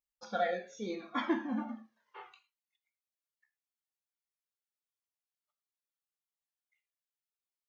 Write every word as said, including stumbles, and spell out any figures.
questo ragazzino.